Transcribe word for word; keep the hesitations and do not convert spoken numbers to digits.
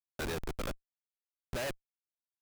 det